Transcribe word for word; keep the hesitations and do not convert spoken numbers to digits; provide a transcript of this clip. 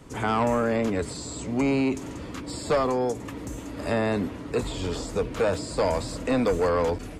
Powering, it's sweet, subtle, and it's just the best sauce in the world.